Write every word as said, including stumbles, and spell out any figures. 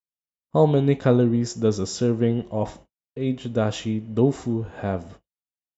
How many calories does a serving of Agedashi Dofu have?